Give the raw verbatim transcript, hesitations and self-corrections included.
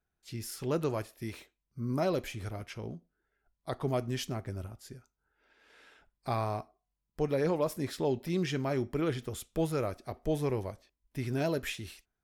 ti sledovať tých najlepších hráčov, ako má dnešná generácia. A podľa jeho vlastných slov, tým, že majú príležitosť pozerať a pozorovať tých najlepších